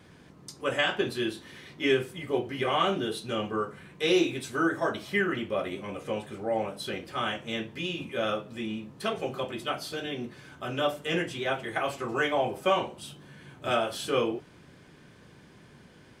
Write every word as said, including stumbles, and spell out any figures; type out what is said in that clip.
What happens is, if you go beyond this number, A, it's very hard to hear anybody on the phones because we're all on at the same time, and B, uh, the telephone company's not sending enough energy out to your house to ring all the phones. Uh, so